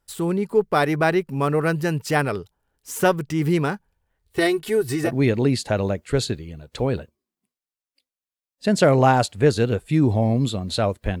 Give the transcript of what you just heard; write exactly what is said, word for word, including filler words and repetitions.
सोनीको पारिवारिक मनोरञ्जन च्यानल सब टिभीमा Thank you, Jesus. We at least had electricity and a toilet. Since our last visit, a few homes on South Penn